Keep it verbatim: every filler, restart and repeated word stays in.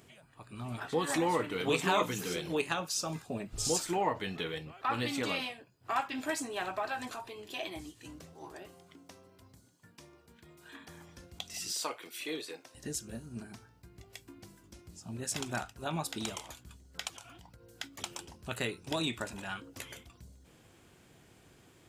Fucking no. What's Laura doing? What's Laura been doing? We have some points. What's Laura been doing I've when been it's yellow? Doing, I've been pressing the yellow, but I don't think I've been getting anything for it. This is so confusing. It is a bit, isn't it? So I'm guessing that that must be yellow. Okay, what are you pressing down?